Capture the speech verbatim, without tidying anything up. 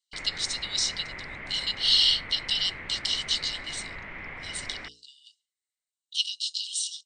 でも普通に美味しいかなと思って。だから、だから高いんですよ。宮崎マンゴーは。手がかかりすぎて。